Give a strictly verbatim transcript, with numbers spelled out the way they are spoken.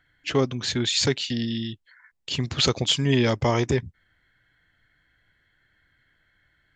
Tu vois, donc c'est aussi ça qui, qui me pousse à continuer et à pas arrêter.